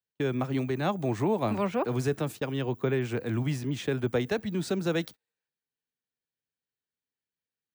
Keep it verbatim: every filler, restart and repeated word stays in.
Marion Bénard, bonjour. Bonjour. Vous êtes infirmière au collège Louise Michel de Païta, puis nous sommes avec